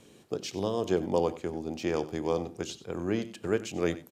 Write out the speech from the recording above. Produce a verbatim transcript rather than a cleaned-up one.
much larger molecule than G L P one, which originally